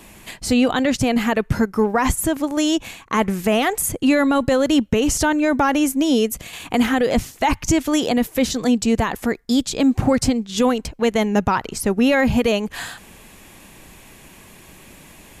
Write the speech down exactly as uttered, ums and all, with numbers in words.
So you understand how to progressively advance your mobility based on your body's needs and how to effectively and efficiently do that for each important joint within the body. So we are hitting